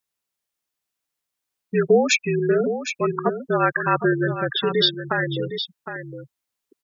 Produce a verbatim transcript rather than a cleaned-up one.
Bürostühle und Kopfhörerkabel sind natürliche Feinde.